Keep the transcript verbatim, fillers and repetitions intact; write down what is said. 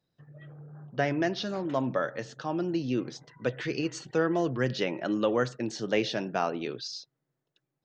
Dimensional lumber is commonly used but creates thermal bridging and lowers insulation values.